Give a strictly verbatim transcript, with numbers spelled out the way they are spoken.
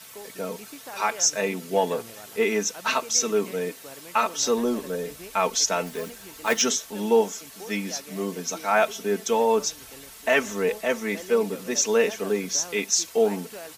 go, packs a wallop. It is absolutely, absolutely outstanding. I just love these movies. Like, I absolutely adored every every film, but this latest release, it's un